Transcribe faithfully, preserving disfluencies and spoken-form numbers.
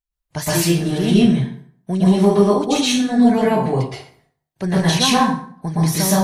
В последнее время у него было очень много работы. По ночам он писал